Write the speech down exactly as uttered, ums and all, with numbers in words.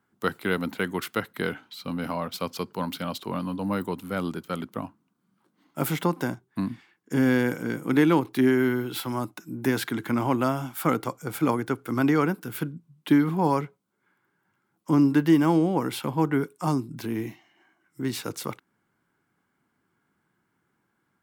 böcker, även trädgårdsböcker som vi har satsat på de senaste åren. Och de har ju gått väldigt, väldigt bra. Jag har förstått det. Mm. Eh, och det låter ju som att det skulle kunna hålla företag, förlaget uppe. Men det gör det inte. För du har, under dina år så har du aldrig visat svart.